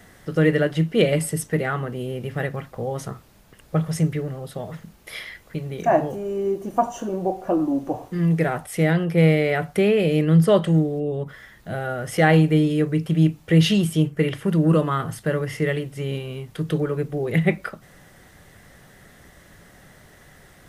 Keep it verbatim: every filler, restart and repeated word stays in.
dotatori della G P S e speriamo di, di fare qualcosa. Qualcosa in più, non lo so. Quindi, Eh, boh. ti, ti faccio l'in bocca al lupo. Mm, grazie anche a te. E non so tu eh, se hai degli obiettivi precisi per il futuro, ma spero che si realizzi tutto quello che vuoi, ecco.